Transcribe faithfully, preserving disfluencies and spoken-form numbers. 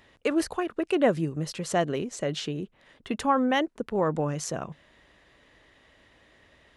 "It was quite wicked of you, Mister Sedley," said she, "to torment the poor boy so."